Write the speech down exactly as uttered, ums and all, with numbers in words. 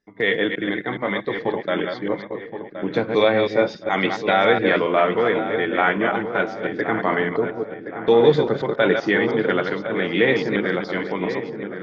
que el primer campamento fortaleció muchas todas esas amistades y a lo largo del, del año hasta este campamento, todo se fue fortaleciendo en mi relación con la iglesia, en mi relación con nosotros.